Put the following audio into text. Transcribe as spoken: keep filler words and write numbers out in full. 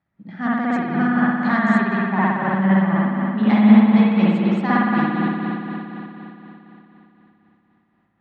ห้าสิบห้าท่านสิทธิศักดิ์วรรณหารมีอายุได้เพียงสิบสามปี